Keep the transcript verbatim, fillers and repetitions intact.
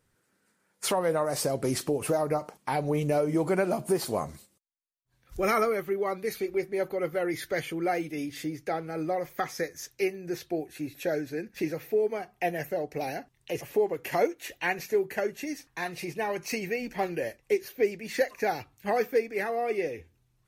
Throw in our S L B Sports Roundup, and we know you're going to love this one. Well, hello everyone. This week with me I've got a very special lady. She's done a lot of facets in the sport she's chosen. She's a former N F L player, is a former coach and still coaches, and she's now a T V pundit. It's Phoebe Schechter. Hi Phoebe, how are you?